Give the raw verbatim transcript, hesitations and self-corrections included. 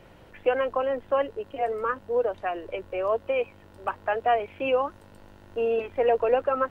reaccionan con el sol y quedan más duros, o sea, el, el pegote es bastante adhesivo y se lo coloca más